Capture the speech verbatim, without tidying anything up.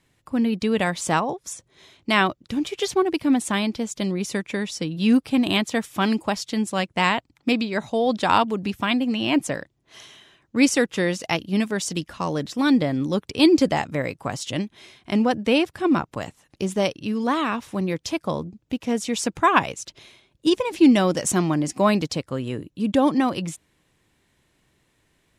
when we do it ourselves? Now, don't you just want to become a scientist and researcher so you can answer fun questions like that? Maybe your whole job would be finding the answer. Researchers at University College London looked into that very question, and what they've come up with is that you laugh when you're tickled because you're surprised. Even if you know that someone is going to tickle you, you don't know exactly